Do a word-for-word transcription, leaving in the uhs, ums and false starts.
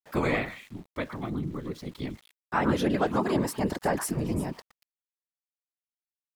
КВ, поэтому они были всякие. А они жили в одно время с неандертальцами или нет?